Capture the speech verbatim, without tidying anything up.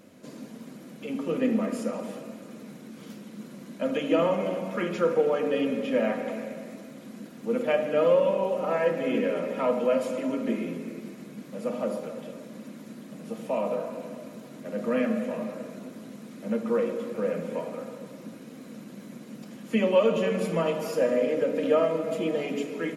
including myself. And the young preacher boy named Jack would have had no idea how blessed he would be as a husband, as a father, and a grandfather, and a great-grandfather. Theologians might say that the young teenage preacher